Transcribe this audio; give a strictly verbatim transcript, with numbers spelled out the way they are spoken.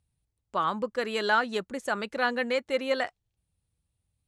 பாம்பு கறியெல்லாம் எப்படி சமைக்கிறாங்கன்னே தெரியல.